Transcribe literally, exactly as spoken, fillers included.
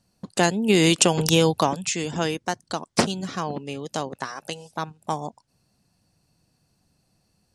緊雨仲要趕住去北角天后廟道打乒乓波